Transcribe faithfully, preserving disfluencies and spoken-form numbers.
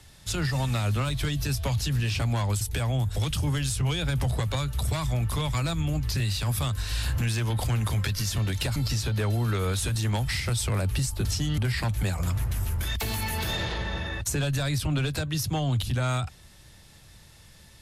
Ce journal, dans l'actualité sportive, les Chamois espérant retrouver le sourire et pourquoi pas croire encore à la montée. Enfin, nous évoquerons une compétition de karting qui se déroule ce dimanche sur la piste Tignes de Chantemerle. C'est la direction de l'établissement qui l'a